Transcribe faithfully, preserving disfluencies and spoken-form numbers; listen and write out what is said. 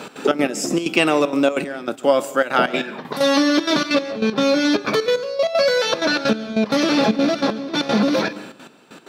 So I'm going to sneak in a little note here on the twelfth fret high E.